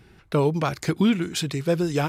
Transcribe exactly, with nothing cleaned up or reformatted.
der åbenbart kan udløse det. Hvad ved jeg?